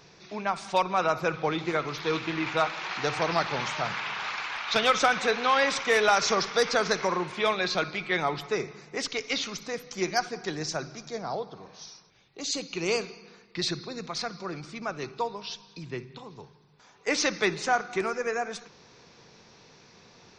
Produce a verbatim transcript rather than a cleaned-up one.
Una forma de hacer política que usted utiliza de forma constante. Señor Sánchez, no es que las sospechas de corrupción le salpiquen a usted, es que es usted quien hace que le salpiquen a otros. Ese creer que se puede pasar por encima de todos y de todo. Ese pensar que no debe dar